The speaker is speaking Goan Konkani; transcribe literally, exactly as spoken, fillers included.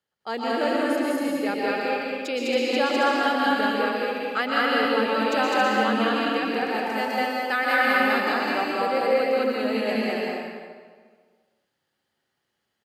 अलिगढ मुस्लिम विद्यापीठ, चेन्नईच्या अन्ना विद्यापीठ आनी गुवाहाटीच्या महामेरी विद्यापीठांतल्यान ताणें मानवतांत डॉक्टरेट पदवी मेळयल्या.